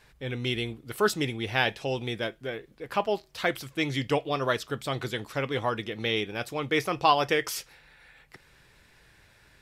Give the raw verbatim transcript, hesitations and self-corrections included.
in a meeting, the first meeting we had, told me that the, a couple types of things you don't want to write scripts on because they're incredibly hard to get made. And that's one based on politics.